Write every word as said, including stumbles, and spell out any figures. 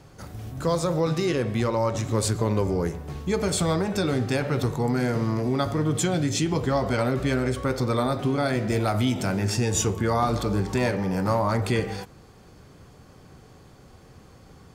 Cosa vuol dire biologico secondo voi? Io personalmente lo interpreto come una produzione di cibo che opera nel pieno rispetto della natura e della vita, nel senso più alto del termine, no? Anche